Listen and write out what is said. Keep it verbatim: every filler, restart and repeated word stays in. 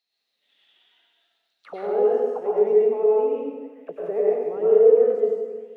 Cause I drink coffee, affect my